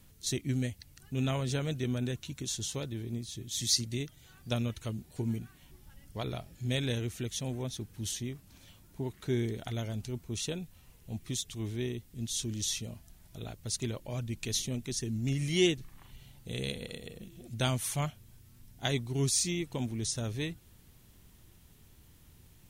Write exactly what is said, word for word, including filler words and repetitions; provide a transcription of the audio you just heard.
c'est humain. Nous n'avons jamais demandé à qui que ce soit de venir se suicider dans notre commune. Voilà. Mais les réflexions vont se poursuivre pour qu'à la rentrée prochaine, on puisse trouver une solution. Voilà. Parce qu'il est hors de question que ces milliers eh, d'enfants aillent grossir, comme vous le savez,